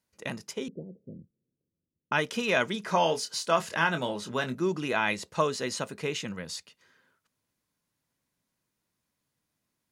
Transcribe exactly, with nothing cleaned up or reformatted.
and take action. IKEA recalls stuffed animals when googly eyes pose a suffocation risk.